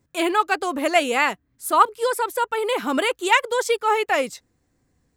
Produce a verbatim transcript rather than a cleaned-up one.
एहनो कतौ भेलैये? सब कियो सबसँ पहिने हमरे किएक दोषी कहैत अछि?